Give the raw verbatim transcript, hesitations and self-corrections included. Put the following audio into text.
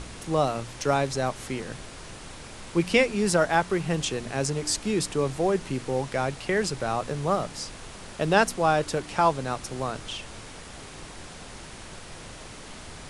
Love drives out fear. We can't use our apprehension as an excuse to avoid people God cares about and loves. And that's why I took Calvin out to lunch.